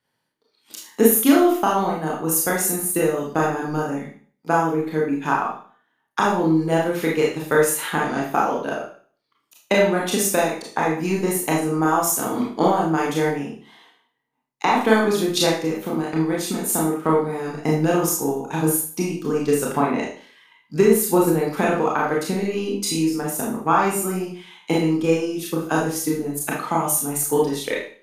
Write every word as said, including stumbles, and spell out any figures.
The skill of following up was first instilled by my mother, Valerie Kirby Powell. I will never forget the first time I followed up. In retrospect, I view this as a milestone on my journey. After I was rejected from an enrichment summer program in middle school, I was deeply disappointed. This was an incredible opportunity to use my summer wisely and engage with other students across my school district.